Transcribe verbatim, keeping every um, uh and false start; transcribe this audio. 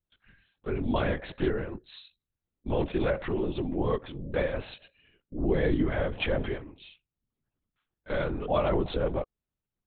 But in my experience, multilateralism works best where you have champions. And what I would say about